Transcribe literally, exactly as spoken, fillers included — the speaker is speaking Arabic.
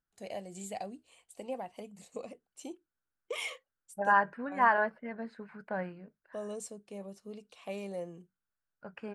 طريقه لذيذه قوي. استني ابعتها لك دلوقتي. استني ابعتولي على ابعتها. واتساب اشوفه طيب. خلاص اوكي، ابعتهولك حالا. اوكي.